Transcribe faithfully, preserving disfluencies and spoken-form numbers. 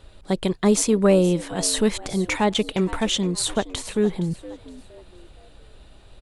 Like an icy wave, a swift and tragic impression swept through him.